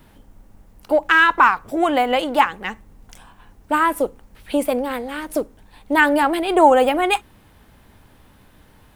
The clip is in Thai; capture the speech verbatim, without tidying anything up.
กูอ้าปากพูดเลยแล้วอีกอย่างนะล่าสุดพรีเซนต์งานล่าสุดนางยังไม่ได้ดูเลยยังไม่ได้